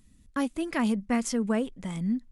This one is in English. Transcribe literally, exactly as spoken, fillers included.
I think I had better wait then.